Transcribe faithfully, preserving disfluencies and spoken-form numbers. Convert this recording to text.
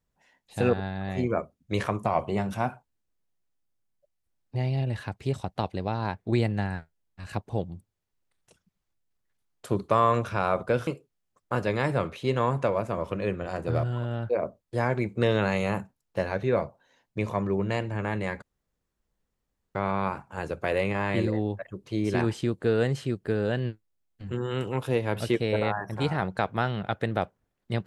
ใชสรุปพี่่ แบบมีคำตอบหรือยังครับง่ายๆเลยครับพี่ขอตอบเลยว่าเวียนนาครับผมถูกต้องครับก็คืออาจจะง่ายสำหรับพี่เนาะแต่ว่าสำหรับคนอื่นมันอาจจะเอแบบอแบบยากนิดนึงอะไรเงี้ยแต่ถ้าพี่แบบมีความรู้แน่นทางด้านเนี้ยก็อาจจะไปได้ง่ายชิลเลยไปทุกที่แหละชิลชิลเกินชิลเกินอืมโอเคครับชิปโอเคก็ได้งั้นพี่ถามครับ กลับมั่งเอาเป็นแบบ